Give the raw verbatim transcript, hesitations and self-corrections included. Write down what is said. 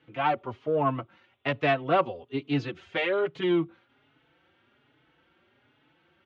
a guy perform at that level? Is it fair to